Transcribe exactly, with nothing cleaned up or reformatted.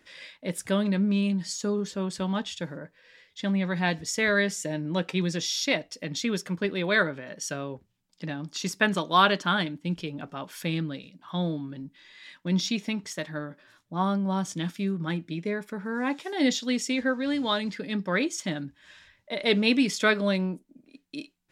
It's going to mean so, so, so much to her. She only ever had Viserys, and look, he was a shit, and she was completely aware of it. So, you know, she spends a lot of time thinking about family and home, and when she thinks that her long-lost nephew might be there for her, I can initially see her really wanting to embrace him. And maybe struggling